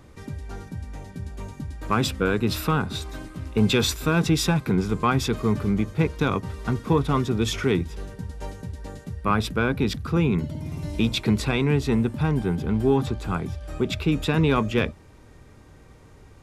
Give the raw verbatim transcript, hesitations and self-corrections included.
Iceberg is fast. In just thirty seconds, the bicycle can be picked up and put onto the street. Iceberg is clean. Each container is independent and watertight, which keeps any object